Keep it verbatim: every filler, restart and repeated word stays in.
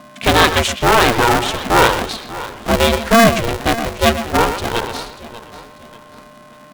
cannot destroy those pros, but the encouragement that we give towards us.